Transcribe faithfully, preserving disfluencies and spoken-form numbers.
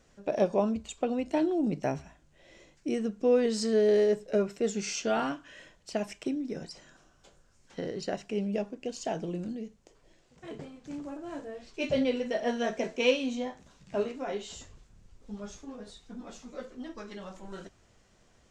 A gómitas para vomitar não vomitava. E depois uh, fez o chá, já fiquei melhor. Uh, já fiquei melhor com aquele chá do limonete. Ah, tenho, tenho guardadas. E tenho ali da, a da carqueja, ali baixo. Umas flores. Umas flores. Não pode vir uma flor.